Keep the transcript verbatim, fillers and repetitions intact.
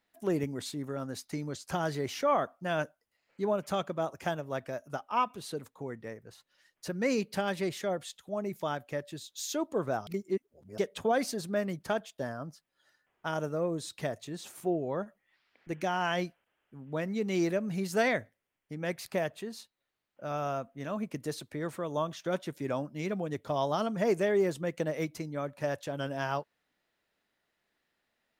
leading receiver on this team was Tajae Sharpe. Now, you want to talk about the kind of like a, the opposite of Corey Davis. To me, Tajae Sharpe's twenty-five catches, super value. You get twice as many touchdowns out of those catches. For the guy, when you need him, he's there. He makes catches. Uh, you know, he could disappear for a long stretch if you don't need him. When you call on him, hey, there he is making an eighteen-yard catch on an out.